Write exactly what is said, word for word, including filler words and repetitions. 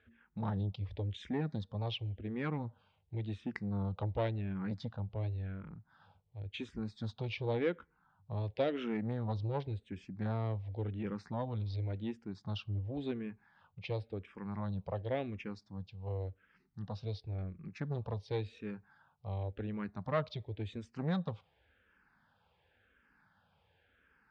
маленьких в том числе. То есть по нашему примеру мы действительно компания, ай ти-компания численностью сто человек, также имеем возможность у себя в городе Ярославле взаимодействовать с нашими вузами, участвовать в формировании программ, участвовать в непосредственно учебном процессе, принимать на практику. То есть инструментов